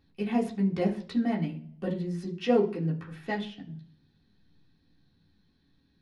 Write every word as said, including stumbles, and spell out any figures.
It has been death to many, but it is a joke in the profession.